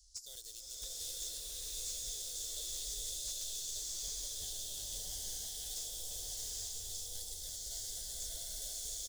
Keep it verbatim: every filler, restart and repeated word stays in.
Storia dell'indipendenza.